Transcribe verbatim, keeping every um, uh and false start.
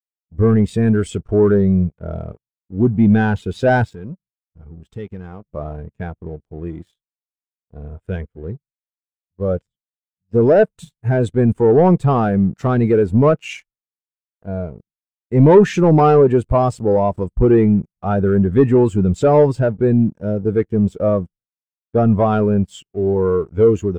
Bernie Sanders supporting uh, would-be mass assassin uh, who was taken out by Capitol Police, uh, thankfully. But the left has been for a long time trying to get as much uh, emotional mileage as possible off of putting either individuals who themselves have been uh, the victims of gun violence or those who are the